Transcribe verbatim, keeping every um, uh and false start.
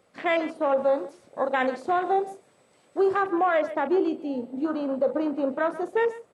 high solvents, organic solvents. We have more stability during the printing processes.